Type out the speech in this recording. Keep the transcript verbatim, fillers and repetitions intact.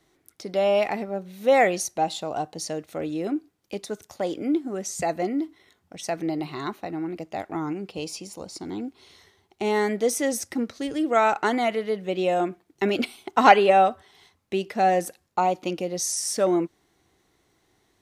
Today I have a very special episode for you. It's with Clayton, who is seven or seven and a half. I don't want to get that wrong in case he's listening. And this is completely raw, unedited video, I mean audio, because I think it is so important.